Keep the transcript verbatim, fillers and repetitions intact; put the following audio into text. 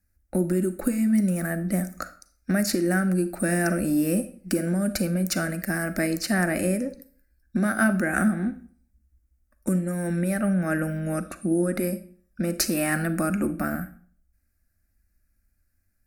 Obedo kwer me nino adek ma cilam gikwero iye gin ma otimme coni kare pa Icrael ma Abraham onongo mito ngolo ngut wode me tyene bot Lubanga.